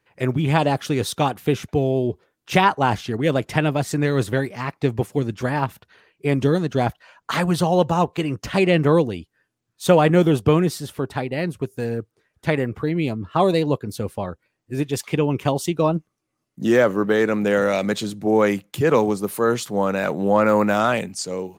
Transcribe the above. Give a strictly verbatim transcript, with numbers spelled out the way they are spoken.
And we had actually a Scott Fishbowl chat last year. We had like ten of us in there. It was very active before the draft and during the draft. I was all about getting tight end early. So I know there's bonuses for tight ends with the tight end premium. How are they looking so far? Is it just Kittle and Kelsey gone? Yeah, verbatim there. Uh, Mitch's boy Kittle was the first one at one oh nine. So